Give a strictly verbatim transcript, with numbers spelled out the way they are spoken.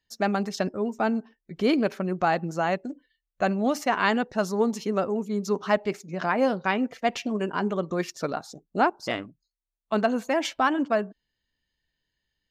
wenn man sich dann irgendwann begegnet von den beiden Seiten, dann muss ja eine Person sich immer irgendwie so halbwegs in die Reihe reinquetschen, um den anderen durchzulassen. Ne? Ja. Und das ist sehr spannend, weil